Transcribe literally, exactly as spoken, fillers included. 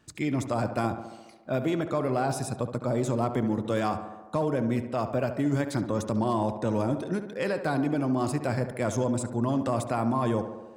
Kiinnostaa, että viime kaudella Ässissä totta kai iso läpimurto ja kauden mittaa peräti yhdeksäntoista maaottelua. Nyt, nyt eletään nimenomaan sitä hetkeä Suomessa, kun on taas tämä maajo